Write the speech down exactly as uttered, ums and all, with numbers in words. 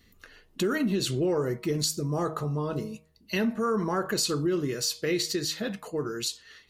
During his war against the Marcomanni, Emperor Marcus Aurelius based his headquarters